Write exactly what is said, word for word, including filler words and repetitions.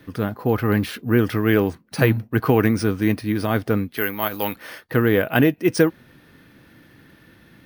quarter-inch reel-to-reel tape mm. recordings of the interviews I've done during my long career. And it, it's a